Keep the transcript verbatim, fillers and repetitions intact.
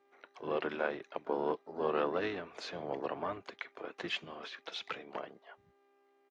Лорелей або Лорелея – символ романтики, поетичного світосприймання.